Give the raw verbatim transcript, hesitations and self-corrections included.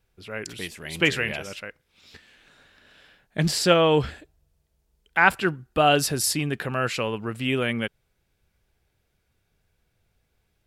right? Space Ranger. Space Ranger, yes. That's right. And so after Buzz has seen the commercial revealing that